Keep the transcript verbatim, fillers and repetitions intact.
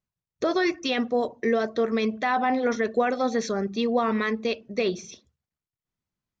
Todo el tiempo lo atormentaban los recuerdos de su antigua amante Daisy.